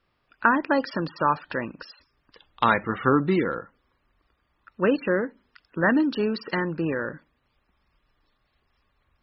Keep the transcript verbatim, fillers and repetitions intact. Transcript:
I'd like some soft drinks. I prefer beer. Waiter, lemon juice and beer.